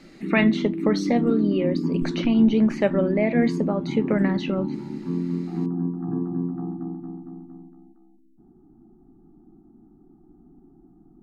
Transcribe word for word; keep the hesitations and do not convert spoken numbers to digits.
friendship for several years, exchanging several letters about supernatural.